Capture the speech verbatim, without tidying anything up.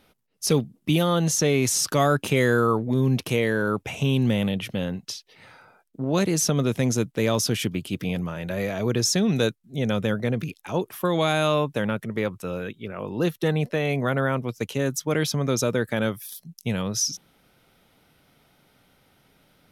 So beyond, say, scar care, wound care, pain management, what is some of the things that they also should be keeping in mind? I, I would assume that, you know, they're going to be out for a while. They're not going to be able to, you know, lift anything, run around with the kids. What are some of those other kind of, you know...